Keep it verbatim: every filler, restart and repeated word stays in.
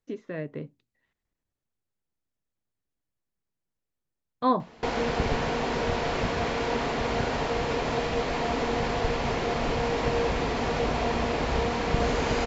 있어야 돼. 어,